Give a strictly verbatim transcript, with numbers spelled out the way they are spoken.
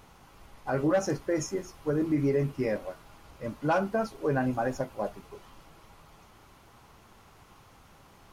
Algunas especies pueden vivir en tierra, en plantas o en animales acuáticos.